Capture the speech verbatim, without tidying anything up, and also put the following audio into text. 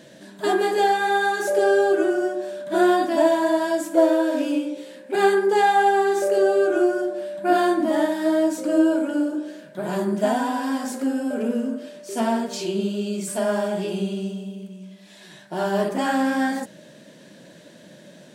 Amadas guru, agas bahi, Ramdas guru, Ramdas guru, Ramdas guru, sachi sahi. Adas